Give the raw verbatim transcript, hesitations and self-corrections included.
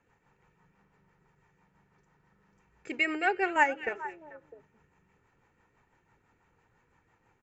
Тебе много лайков?